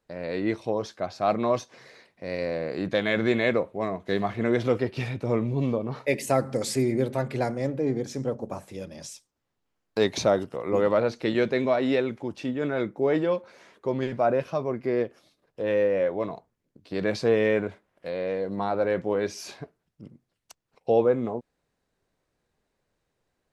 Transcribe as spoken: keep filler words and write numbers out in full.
eh, hijos, casarnos eh, y tener dinero. Bueno, que imagino que es lo que quiere todo el mundo, ¿no? Exacto, sí, vivir tranquilamente, vivir sin preocupaciones. Exacto. Lo que pasa es que yo tengo ahí el cuchillo en el cuello con mi pareja porque, eh, bueno, quiere ser eh, madre, pues, joven, ¿no?